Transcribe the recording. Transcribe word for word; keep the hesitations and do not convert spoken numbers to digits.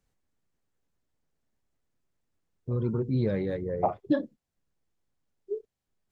dua ribu iya iya iya. Iya.